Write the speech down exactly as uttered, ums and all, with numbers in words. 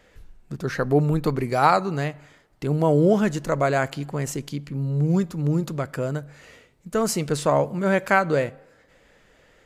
doutor Charbot, muito obrigado, né? Tenho uma honra de trabalhar aqui com essa equipe muito, muito bacana. Então, assim, pessoal, o meu recado é: